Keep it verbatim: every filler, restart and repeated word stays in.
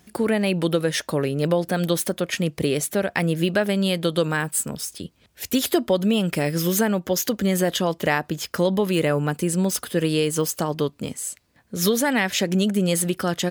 kúrenej budove školy, nebol tam dostatočný priestor ani vybavenie do domácnosti. V týchto podmienkach Zuzanu postupne začal trápiť kĺbový reumatizmus, ktorý jej zostal dodnes. Zuzana však nikdy nezvykla čakať